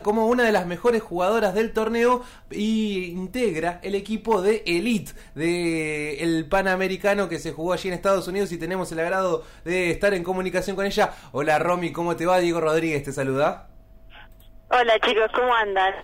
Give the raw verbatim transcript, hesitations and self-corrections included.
como una de las mejores jugadoras del torneo y integra el equipo de Elite del Panamericano que se jugó allí en Estados Unidos, y tenemos el agrado de estar en comunicación con ella. Hola Romy, ¿cómo te va? Diego Rodríguez te saluda. Hola chicos, ¿cómo andan?